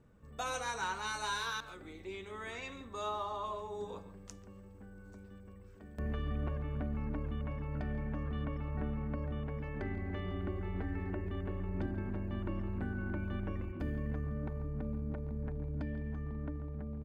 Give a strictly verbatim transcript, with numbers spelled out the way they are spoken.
Ba-da-da-da-da, reading a rainbow.